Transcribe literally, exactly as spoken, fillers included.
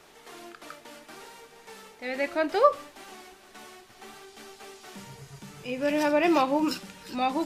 तेरे देखंतु एभरि भाबरे महू महू